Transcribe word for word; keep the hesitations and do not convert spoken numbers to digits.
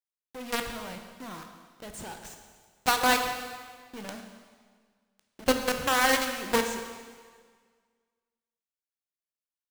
Well, you're kind of like, huh, that sucks. But like, you know, the, the priority was